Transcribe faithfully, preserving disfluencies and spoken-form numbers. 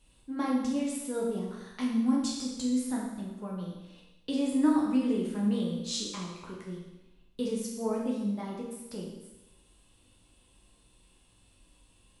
My dear Sylvia, I want you to do something for me. It is not really for me, she added quickly. It is for the United States.